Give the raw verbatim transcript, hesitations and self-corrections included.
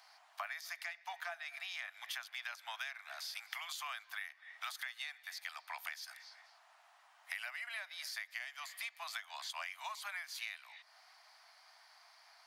Parece que hay poca alegría en muchas vidas modernas, incluso entre los creyentes que lo profesan. Y la Biblia dice que hay dos tipos de gozo. Hay gozo en el cielo